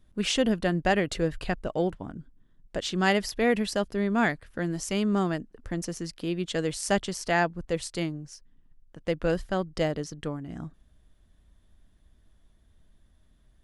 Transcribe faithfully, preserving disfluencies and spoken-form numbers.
We should have done better to have kept the old one. But she might have spared herself the remark, for in the same moment the princesses gave each other such a stab with their stings that they both fell dead as a doornail.